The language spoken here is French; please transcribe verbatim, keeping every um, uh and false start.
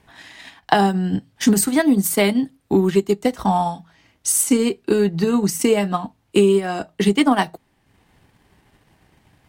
Euh, je me souviens d'une scène où j'étais peut-être en C E deux ou C M un et euh, j'étais dans la cour.